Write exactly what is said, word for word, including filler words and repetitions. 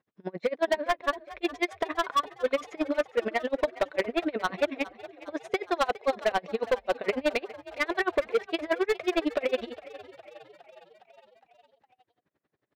मुझे तो लगा था कि जिस तरह आप पुलिसिंग और क्रिमिनलों को पकड़ने में माहिर हैं, उससे तो आपको अपराधियों को पकड़ने में कैमरा फुटेज की जरूरत ही नहीं पड़ेगी।